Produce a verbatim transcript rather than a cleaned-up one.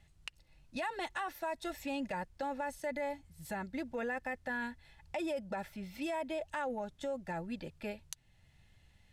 Yame afa tso fia gatɔ va se ɖe zã blibo la katã eye gbafi vi aɖe awɔ tso ga wuiɖeke.